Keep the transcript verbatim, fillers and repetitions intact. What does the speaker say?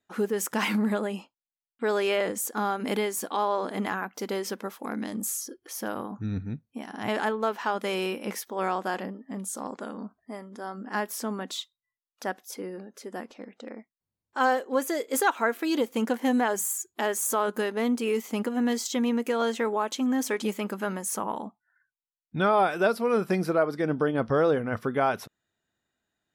who this guy really, really is. Um, it is all an act. It is a performance. So, mm-hmm. yeah, I, I love how they explore all that in, in Saul, though, and um, add so much depth to to that character. Uh, was it is it hard for you to think of him as as Saul Goodman? Do you think of him as Jimmy McGill as you're watching this, or do you think of him as Saul? No, that's one of the things that I was going to bring up earlier, and I forgot.